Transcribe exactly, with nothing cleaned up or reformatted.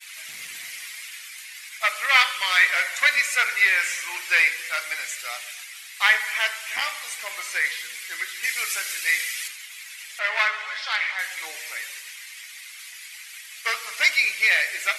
Throughout my uh, twenty-seven years as ordained uh, minister, I've had countless conversations in which people have said to me, oh, I wish I had your faith. But the thinking here is that